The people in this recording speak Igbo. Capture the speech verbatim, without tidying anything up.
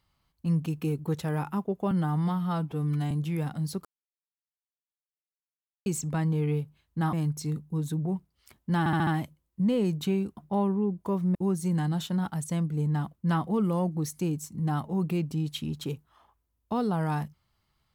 Ngige gụchara akwụkwọ na Mahadum Nigeria Nsukka banyere na gọọmentị ozugbo na na-eje ọrụ gọọmentị ozi na National Assembly na ụlọọgwụ steeti n'oge dị iche iche. Ọ lara